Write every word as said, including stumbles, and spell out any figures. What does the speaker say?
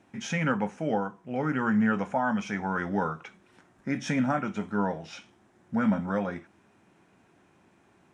He'd seen her before, loitering near the pharmacy where he worked. He'd seen hundreds of girls, women really,